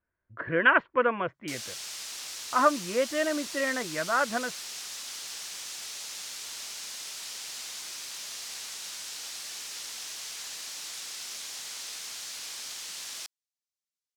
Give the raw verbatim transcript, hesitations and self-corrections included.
घृणास्पदम् अस्ति यत् अहं एतेन मित्रेण यदा धनस्य